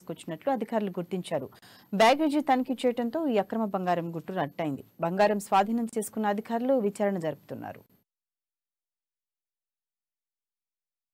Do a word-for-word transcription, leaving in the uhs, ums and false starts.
తీసుకొచ్చినట్లు అధికారులు గుర్తించారు. బ్యాగేజీ తనిఖీ చేయడంతో ఈ అక్రమ బంగారం గుట్టు రట్టయింది. బంగారం స్వాధీనం చేసుకున్న అధికారులు విచారణ జరుపుతున్నారు.